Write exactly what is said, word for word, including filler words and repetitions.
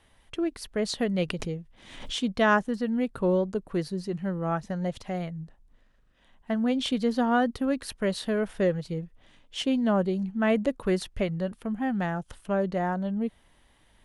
To express her negative, she darted and recoiled the quizzes in her right and left hand, and when she desired to express her affirmative, she, nodding, made the quiz pendant from her mouth flow down and re-